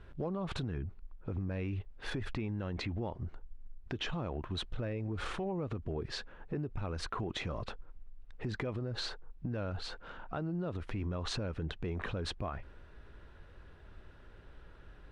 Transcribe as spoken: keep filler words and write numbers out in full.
One afternoon of May fifteen ninety-one, the child was playing with four other boys in the palace courtyard, his governess, nurse, and another female servant being close by.